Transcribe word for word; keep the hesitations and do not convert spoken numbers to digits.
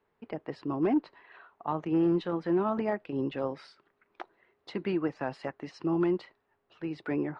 at this moment all the angels and all the archangels to be with us at this moment. Please bring your